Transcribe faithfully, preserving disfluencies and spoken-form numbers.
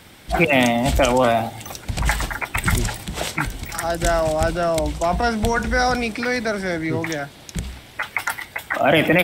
क्या हुआ है? आ जाओ आ जाओ वापस बोट पे आओ, निकलो इधर से, अभी हो गया। अरे इतने